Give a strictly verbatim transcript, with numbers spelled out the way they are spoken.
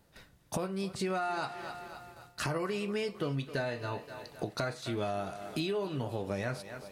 こんにちは。カロリーメイトみたいなお菓子はイオンの方が安